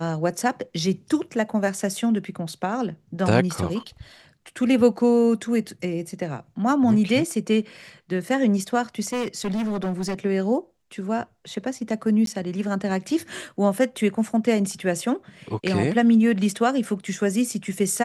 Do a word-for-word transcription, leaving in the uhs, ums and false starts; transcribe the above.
WhatsApp, j'ai toute la conversation depuis qu'on se parle dans mon D'accord. historique, tous les vocaux, tout, et, et- etc. Moi, mon idée, Ok. c'était de faire une histoire, tu sais, ce livre dont vous êtes le héros, tu vois, je sais pas si tu as connu ça, les livres interactifs, où en fait, tu es confronté à une situation, et en Ok. plein milieu de l'histoire, il faut que tu choisisses si tu fais ça